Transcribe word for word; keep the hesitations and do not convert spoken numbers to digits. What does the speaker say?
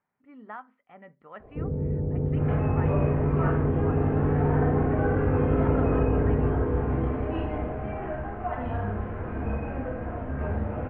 He loves and adores you. I click on the right.